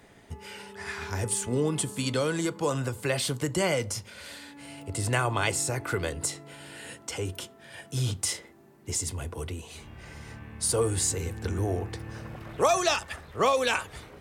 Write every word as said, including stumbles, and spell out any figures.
I have sworn to feed only upon the flesh of the dead. It is now my sacrament. Take, eat. This is my body. So saith the Lord. Roll up! Roll up!